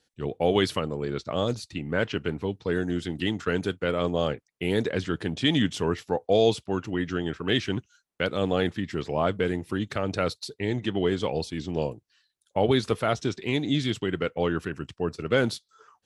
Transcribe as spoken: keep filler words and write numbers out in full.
You'll always find the latest odds, team matchup info, player news, and game trends at BetOnline. And as your continued source for all sports wagering information, BetOnline features live betting, free contests, and giveaways all season long. Always the fastest and easiest way to bet all your favorite sports and events.